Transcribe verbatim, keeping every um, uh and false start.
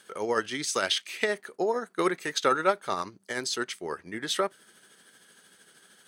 org slash kick or go to kickstarter dot com and search for New Disrupt.